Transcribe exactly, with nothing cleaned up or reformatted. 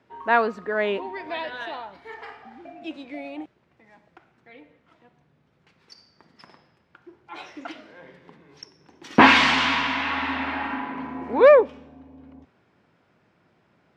That was great. Who ripped that shot? Icky Green. There you go. Ready? Yep. Woo!